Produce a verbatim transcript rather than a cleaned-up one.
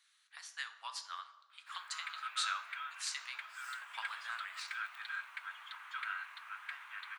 As there was none, he contented himself with sipping Apollinaris.